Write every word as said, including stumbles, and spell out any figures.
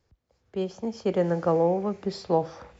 песня сиреноголового без слов